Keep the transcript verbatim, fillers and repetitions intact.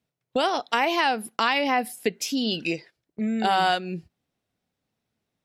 Well, I have I have fatigue. Mm. Um,